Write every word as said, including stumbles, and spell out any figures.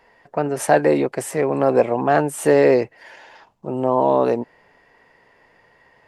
Cuando sale, yo qué sé, uno de romance, uno de